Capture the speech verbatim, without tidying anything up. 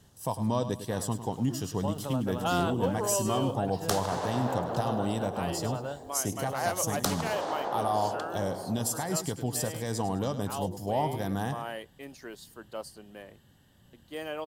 format de création de contenu, que ce soit l'écrit ou la vidéo, ah, le ouais, maximum ouais, qu'on va pouvoir atteindre comme temps moyen d'attention, c'est quatre à cinq minutes. Alors, euh, ne serait-ce que pour cette raison-là, ben, tu vas pouvoir vraiment